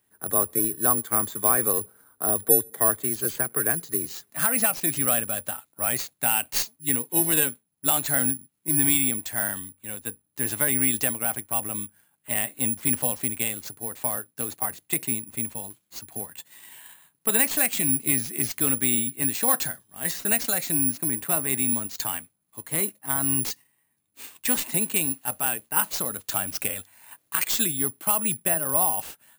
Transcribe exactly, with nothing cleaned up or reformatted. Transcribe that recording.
about the long-term survival of both parties as separate entities. Harry's absolutely right about that, right? That, you know, over the long term, in the medium term, you know, that there's a very real demographic problem uh, in Fianna Fáil, Fine Gael support for those parties, particularly in Fianna Fáil support. But the next election is is going to be in the short term, right? The next election is going to be in twelve, eighteen months' time, okay? And just thinking about that sort of timescale, actually, you're probably better off